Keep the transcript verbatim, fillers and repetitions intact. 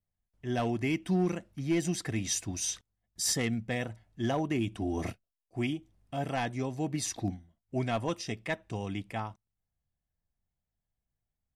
Laudetur Jesus Christus, semper laudetur, qui a Radio Vobiscum, una voce cattolica.